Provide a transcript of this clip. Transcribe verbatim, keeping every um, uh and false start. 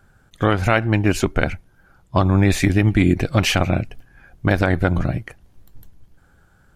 Roedd rhaid mynd i'r swper, ond wnes i ddim byd ond siarad, meddai fy ngwraig.